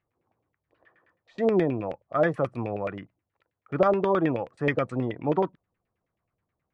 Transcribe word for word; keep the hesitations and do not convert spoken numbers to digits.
新年の挨拶も終わり、普段通りの生活に戻っ